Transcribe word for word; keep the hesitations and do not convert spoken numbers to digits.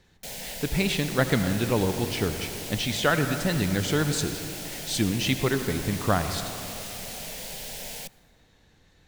The patient recommended a local church, and she started attending their services. Soon she put her faith in Christ.